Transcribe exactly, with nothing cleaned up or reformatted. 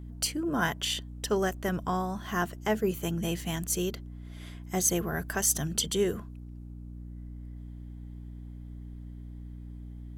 too much to let them all have everything they fancied, as they were accustomed to do.